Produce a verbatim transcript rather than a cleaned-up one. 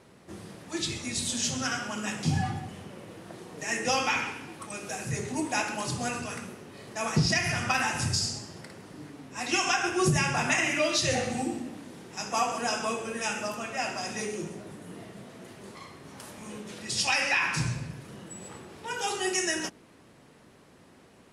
which is institutional monarchy. There is government, but there's a group that must monitor it. There were checks and balances. And you know what people say about many don't share who about what about what about what about you. You destroy that. Not just making them